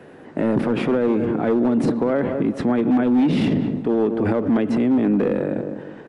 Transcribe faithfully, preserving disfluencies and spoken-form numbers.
Uh, for sure, I, I want to score. It's my, my wish to, to help my team, and uh,